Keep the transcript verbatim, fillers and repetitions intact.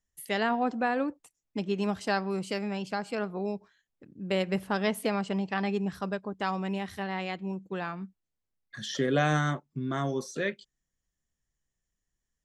מנסה להראות בעלות, נגיד אם עכשיו הוא יושב עם האישה שלו והוא בפרסיה מה שנקרא נגיד מחבק אותה או מניח עליה יד מול כולם. השאלה מה הוא עושה?